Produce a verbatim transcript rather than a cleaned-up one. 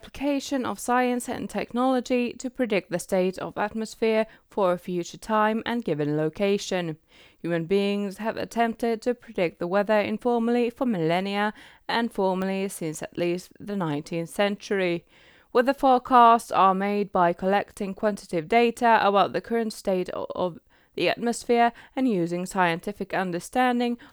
application of science and technology to predict the state of atmosphere for a future time and given location. Human beings have attempted to predict the weather informally for millennia and formally since at least the nineteenth century. Weather forecasts are made by collecting quantitative data about the current state of the atmosphere and using scientific understanding